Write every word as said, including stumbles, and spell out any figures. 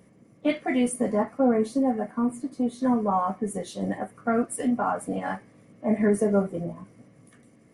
It produced the declaration of the constitutional law position of Croats in Bosnia and Herzegovina.